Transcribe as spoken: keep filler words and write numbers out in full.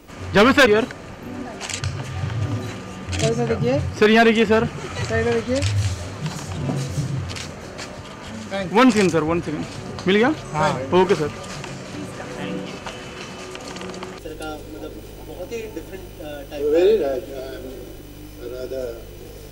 जब सर यार कैसा देखिए सर, यहाँ देखिए सर, कैसा देखिए one second sir, one second मिल गया। हाँ ओके सर। सर का मतलब बहुत ही डिफरेंट टाइप, वेरी रादर